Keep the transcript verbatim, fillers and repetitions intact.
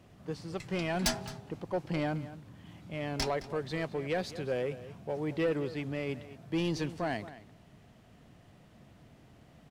This is a pan, typical pan, and like for example yesterday, what we did was we made beans and frank.